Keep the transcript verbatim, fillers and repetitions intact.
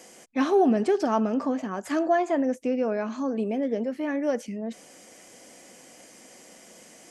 然后我们就走到门口想要参观一下那个 studio， 然后里面的人就非常热情的